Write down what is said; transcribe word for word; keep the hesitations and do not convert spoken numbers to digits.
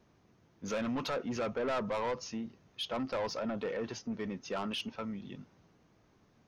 Seine Mutter Isabella Barozzi stammte aus einer der ältesten venezianischen Familien.